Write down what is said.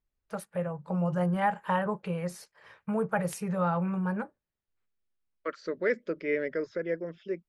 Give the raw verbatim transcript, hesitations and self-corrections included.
pero como dañar a algo que es muy parecido a un humano. Por supuesto que me causaría conflicto.